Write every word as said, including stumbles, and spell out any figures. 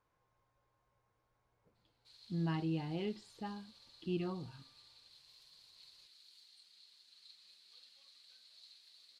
María Elsa Quiroga.